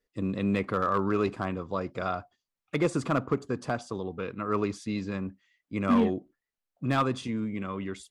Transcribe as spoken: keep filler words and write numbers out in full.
and, and Nick are, are really kind of like, uh, I guess it's kind of put to the test a little bit in the early season, you know, mm-hmm. now that you, you know, you're